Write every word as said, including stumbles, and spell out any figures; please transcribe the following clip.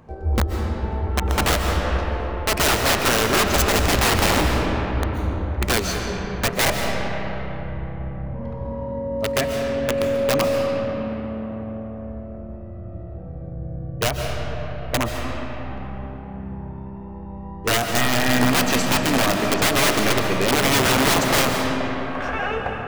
Yeah, and not just happy one, because I know I can make it for them.